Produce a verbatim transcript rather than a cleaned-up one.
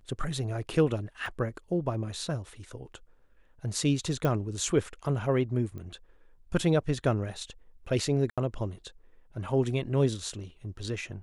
Supposing I killed an Abrek all by myself, he thought, and seized his gun with a swift, unhurried movement, putting up his gun rest, placing the gun upon it, and holding it noiselessly in position.